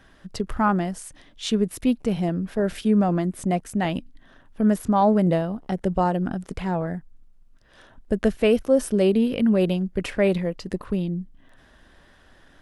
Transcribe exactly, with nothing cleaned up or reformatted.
to promise she would speak to him for a few moments next night from a small window at the bottom of the tower. But the faithless lady-in-waiting betrayed her to the queen.